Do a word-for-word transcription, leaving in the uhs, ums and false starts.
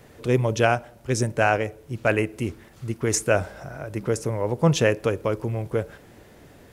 Potremo già presentare i paletti di, questa, di questo nuovo concetto e poi comunque